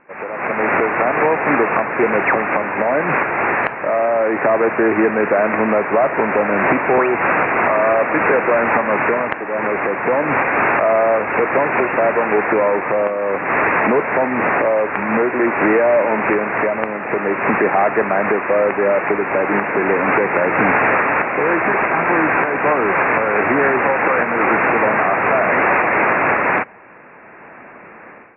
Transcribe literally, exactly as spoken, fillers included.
Das haben wir mit fünf Komma neun. Äh, ich arbeite hier mit hundert Watt und einem Dipol. Äh, bitte ein paar Informationen zu deiner Station. Äh, Stationsbeschreibung, ob du auch äh, Notstrom äh, möglich wäre und die Entfernungen zur nächsten B H, Gemeinde, Feuerwehr, Polizeidienststelle und dergleichen. So is it Tango Golf. Uh, here is also Emirates Salon